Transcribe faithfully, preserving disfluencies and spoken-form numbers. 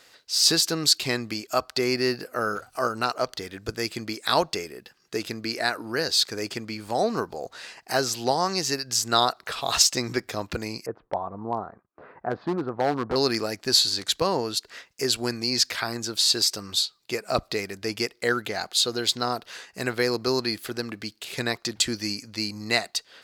Systems can be updated or, or not updated, but they can be outdated. They can be at risk. They can be vulnerable as long as it's not costing the company its bottom line. As soon as a vulnerability like this is exposed is when these kinds of systems get updated. They get air gapped, so there's not an availability for them to be connected to the, the net